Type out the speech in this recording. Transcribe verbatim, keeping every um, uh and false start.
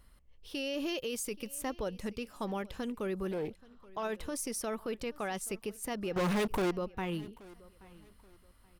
সেয়েহে এই চিকিৎসা পদ্ধতিক সমৰ্থন কৰিবলৈ অৰ্থ'ছিছৰ সৈতে কৰা চিকিৎসা ব্যৱহাৰ কৰিব পাৰি।